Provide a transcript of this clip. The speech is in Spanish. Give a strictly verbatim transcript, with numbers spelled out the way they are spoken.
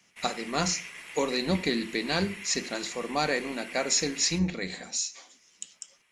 Además, ordenó que el penal se transformara en una cárcel sin rejas.